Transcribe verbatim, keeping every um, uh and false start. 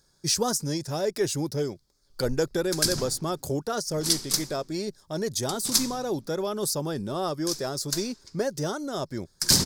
વિશ્વાસ નહીં થાય કે શું થયું! કંડક્ટરે મને બસમાં ખોટા સ્થળની ટિકિટ આપી અને જ્યાં સુધી મારા ઉતરવાનો સમય ન આવ્યો ત્યાં સુધી મેં ધ્યાન ન આપ્યું.